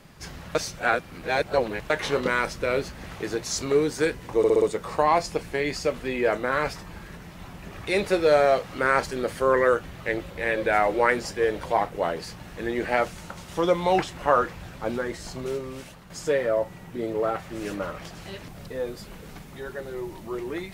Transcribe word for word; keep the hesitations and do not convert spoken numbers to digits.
That, that the reflection of mast does is it smooths it, goes across the face of the uh, mast, into the mast in the furler, and, and uh, winds it in clockwise. And then you have, for the most part, a nice smooth sail being left in your mast. Is you're going to release